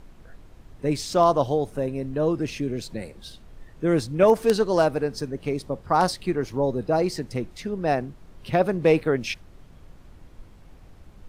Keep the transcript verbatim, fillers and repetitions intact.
They saw the whole thing and know the shooters' names. There is no physical evidence in the case, but prosecutors roll the dice and take two men, Kevin Baker and